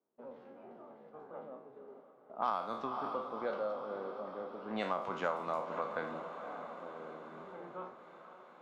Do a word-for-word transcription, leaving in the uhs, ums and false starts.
A, no to podpowiada pan dyrektor, że nie ma podziału na obywateli.